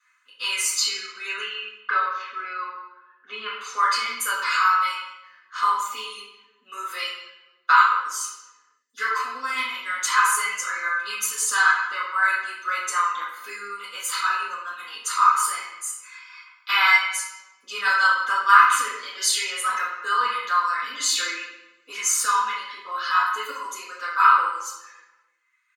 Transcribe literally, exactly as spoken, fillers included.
is to really go through the importance of having healthy, moving bowels. Your colon and your intestines are your immune system. They're where you break down your food. It's how you eliminate toxins. And, you know, the, the laxative industry is like a billion dollar industry because so many people have difficulty with their bowels.